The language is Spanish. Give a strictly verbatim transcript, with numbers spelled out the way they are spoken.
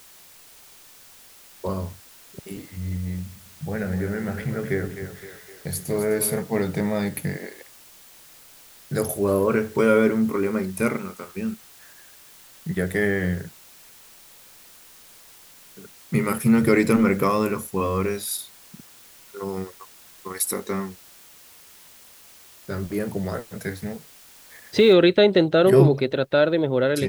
Wow. Y bueno, yo me imagino que esto debe ser por el tema de que los jugadores puede haber un problema interno también, ya que me imagino que ahorita el mercado de los jugadores no, no, no está tan, tan bien como antes, ¿no? Sí, ahorita intentaron como Yo, que tratar de mejorar el sí,